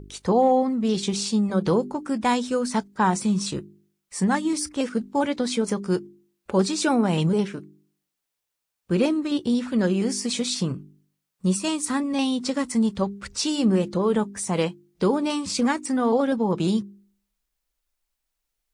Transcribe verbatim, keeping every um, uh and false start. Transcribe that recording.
キトーンビー出身の同国代表サッカー選手。砂ユスケフッポルト所属。ポジションは エムエフ。ブレンビーフのユース出身。にせんさんねんいちがつにトップチームへ登録され、同年しがつのオールボー ビー。